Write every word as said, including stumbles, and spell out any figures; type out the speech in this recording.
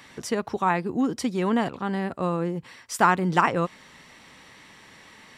til at kunne række ud til jævnaldrende og starte en leg op.